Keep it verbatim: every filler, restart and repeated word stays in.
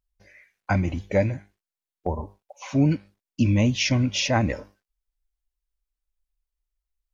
americana por Funimation Channel.